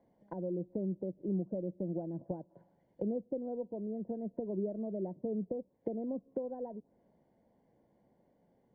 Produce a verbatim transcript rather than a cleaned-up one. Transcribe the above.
adolescentes y mujeres en Guanajuato. En este nuevo comienzo, en este gobierno de la gente, tenemos toda la